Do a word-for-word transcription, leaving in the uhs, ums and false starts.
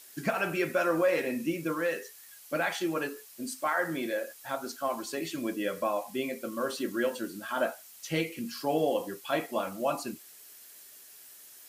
There's got to be a better way, and indeed there is. But actually what it inspired me to have this conversation with you about being at the mercy of realtors and how to take control of your pipeline once and